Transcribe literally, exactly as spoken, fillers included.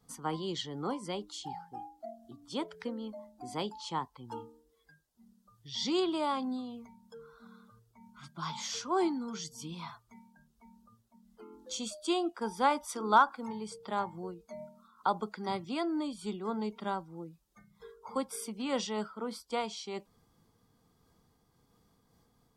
своей женой Зайчихой и детками-зайчатами. Жили они в большой нужде. Частенько зайцы лакомились травой, обыкновенной зеленой травой, хоть свежая, хрустящая,